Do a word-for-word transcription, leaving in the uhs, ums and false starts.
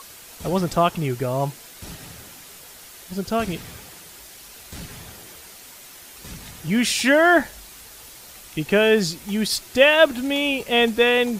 I wasn't talking to you, Gollum. I wasn't talking to you. You sure? Because you stabbed me and then